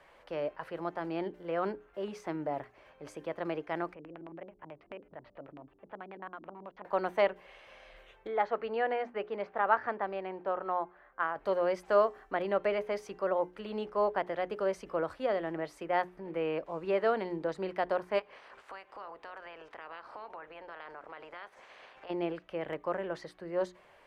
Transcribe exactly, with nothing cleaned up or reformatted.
que afirmó también Leon Eisenberg, el psiquiatra americano que dio nombre a este trastorno. Esta mañana vamos a conocer las opiniones de quienes trabajan también en torno a todo esto. Marino Pérez es psicólogo clínico, catedrático de Psicología de la Universidad de Oviedo. En el dos mil catorce fue coautor del trabajo Volviendo a la normalidad, en el que recorre los estudios